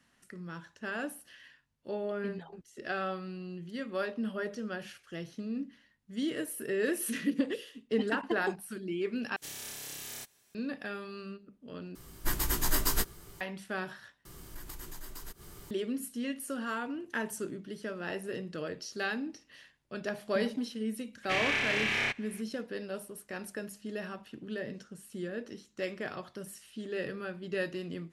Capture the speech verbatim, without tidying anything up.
gemacht hast. Und Genau. ähm, wir wollten heute mal sprechen, wie es ist, in Lappland zu leben. Ähm, und einfach Lebensstil zu haben, als so üblicherweise in Deutschland. Und da freue ich mich riesig drauf, weil ich mir sicher bin, dass das ganz, ganz viele HPUler interessiert. Ich denke auch, dass viele immer wieder den